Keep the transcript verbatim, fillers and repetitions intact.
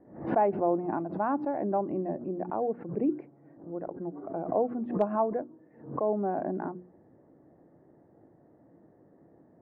vijf woningen aan het water. En dan in de, in de oude fabriek, er worden ook nog uh, ovens behouden, komen een aantal